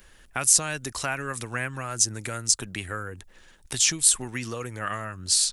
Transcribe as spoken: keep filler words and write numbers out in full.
Outside, the clatter of the ramrods in the guns could be heard. The troops were reloading their arms.